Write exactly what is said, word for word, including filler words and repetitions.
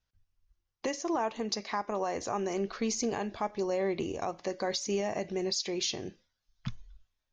This allowed him to capitalize on the increasing unpopularity of the Garcia administration.